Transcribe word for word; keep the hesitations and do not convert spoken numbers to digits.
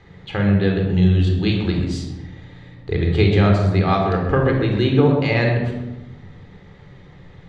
alternative news weeklies. David Cay Johnston is the author of Perfectly Legal and